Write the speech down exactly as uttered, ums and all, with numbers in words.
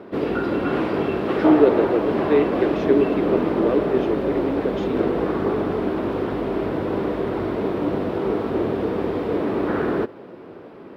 Juga de davanter i el seu equip actual és el Grêmio Caxias.